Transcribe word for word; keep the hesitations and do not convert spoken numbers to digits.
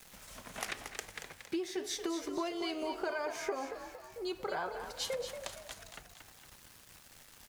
Пишет, что уж больно ему хорошо. Неправда. Почему?